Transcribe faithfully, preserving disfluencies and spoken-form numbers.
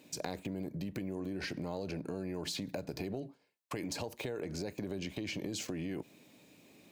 acumen, deepen your leadership knowledge, and earn your seat at the table, Creighton's healthcare executive education is for you.